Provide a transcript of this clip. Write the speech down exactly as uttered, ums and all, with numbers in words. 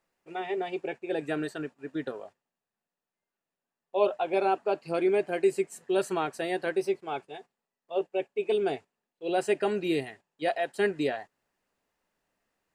करना है, ना ही प्रैक्टिकल एग्जामिनेशन रिपीट होगा। और अगर आपका थ्योरी में थर्टी सिक्स प्लस मार्क्स हैं या थर्टी सिक्स मार्क्स हैं और प्रैक्टिकल में सोलह से कम दिए हैं या एब्सेंट दिया है